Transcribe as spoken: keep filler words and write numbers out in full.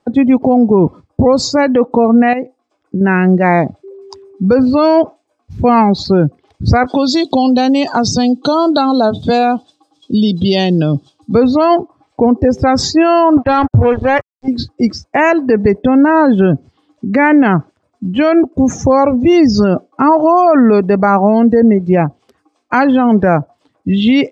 du Congo, procès de Corneille Nangaa. Besançon, France. Sarkozy condamné à cinq ans dans l'affaire libyenne. Besançon, contestation d'un projet X X L de bétonnage. Ghana, John Kufuor vise un rôle de baron des médias. Agenda, J